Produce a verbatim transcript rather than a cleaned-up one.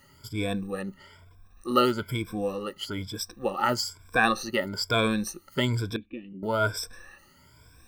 the end when loads of people are literally just, well, as Thanos is getting the stones, things are just getting worse.